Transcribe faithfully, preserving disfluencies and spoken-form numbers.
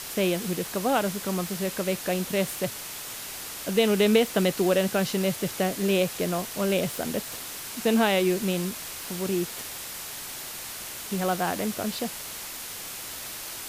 säga hur det ska vara, så kan man försöka väcka intresse. Det är nog den bästa metoden, kanske näst efter leken och, och läsandet. Sen har jag ju min favorit i hela världen kanske.